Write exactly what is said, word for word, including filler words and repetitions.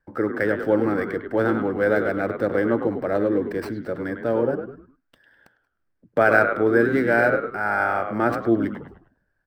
No creo que haya forma de que puedan volver a ganar terreno comparado a lo que es Internet ahora, para poder llegar a más público.